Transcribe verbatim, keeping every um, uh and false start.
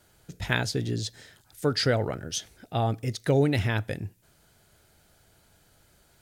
passages for trail runners. Um, it's going to happen.